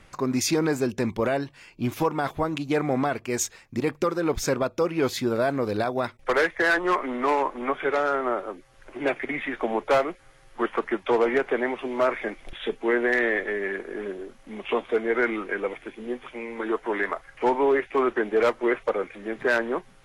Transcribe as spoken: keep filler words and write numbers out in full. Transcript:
Condiciones del temporal, informa Juan Guillermo Márquez, director del Observatorio Ciudadano del Agua. Para este año no, no será una, una crisis como tal, puesto que todavía tenemos un margen. Se puede eh, eh, sostener el, el abastecimiento sin un mayor problema. Todo esto dependerá pues para el siguiente año